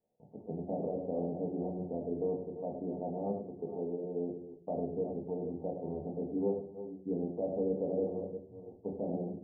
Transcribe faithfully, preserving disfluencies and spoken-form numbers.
porque muchas gracias a un rendimiento de dos tres partidos ganados, pues te puede parecer que puedes luchar por los objetivos, y en el caso de perderlos, pues también